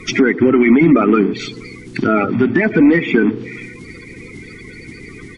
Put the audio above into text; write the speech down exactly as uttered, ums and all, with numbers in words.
Strict. What do we mean by loose? Uh, the definition